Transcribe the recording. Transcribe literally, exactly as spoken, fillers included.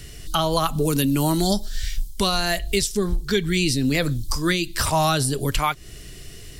a lot more than normal, but it's for good reason. We have a great cause that we're talking